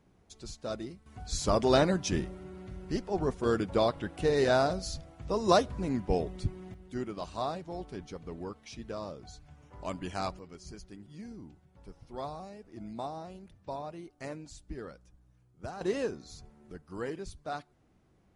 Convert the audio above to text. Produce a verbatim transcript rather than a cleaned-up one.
To study subtle energy. People refer to Doctor K as the lightning bolt due to the high voltage of the work she does. On behalf of assisting you to thrive in mind, body, and spirit, that is the greatest back